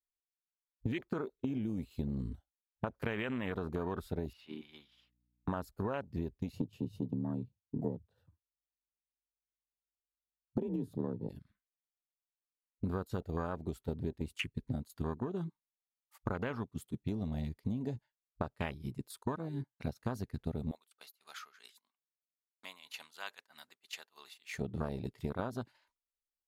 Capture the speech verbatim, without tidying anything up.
Виктор Илюхин. Откровенный разговор с Россией. Москва, две тысячи седьмой год. Предисловие. двадцатого августа две тысячи пятнадцатого года в продажу поступила моя книга «Пока едет скорая. Рассказы, которые могут спасти вашу жизнь». Менее чем за год она допечатывалась еще два или три раза,